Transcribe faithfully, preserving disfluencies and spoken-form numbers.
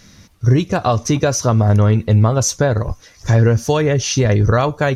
Rika altigas la manojn en malespero, kaj refoje ŝiaj raŭkaj